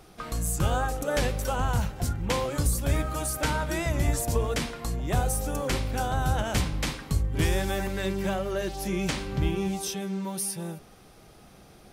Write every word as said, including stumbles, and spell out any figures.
Zakletva, moju sliku stavi ispod jastuka. Vrijeme neka leti, mi ćemo se